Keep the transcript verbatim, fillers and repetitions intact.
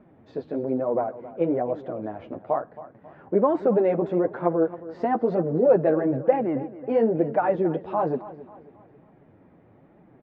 system we know about in Yellowstone National Park. We've also been able to recover samples of wood that are embedded in the geyser deposit